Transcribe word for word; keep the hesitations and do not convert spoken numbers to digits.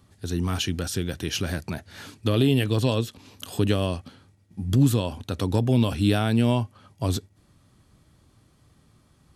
Ez egy másik beszélgetés lehetne. De a lényeg az az, hogy a buza, tehát a gabona hiánya az